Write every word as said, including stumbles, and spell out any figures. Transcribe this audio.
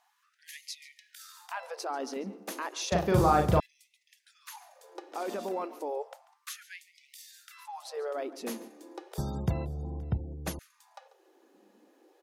Advertising at Sheffield Live dot com. oh one one four, two eight one, four zero eight two.